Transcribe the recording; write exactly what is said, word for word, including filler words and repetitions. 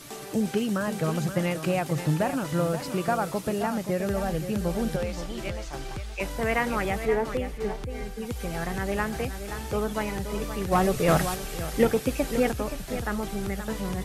Un clima al que vamos a tener que acostumbrarnos, lo explicaba COPE, la meteoróloga del tiempo punto es, Irene Santa. Este verano haya sido así, decir que de ahora en adelante todos vayan a ser igual o peor. Lo que sí que es cierto es que estamos inmersos en una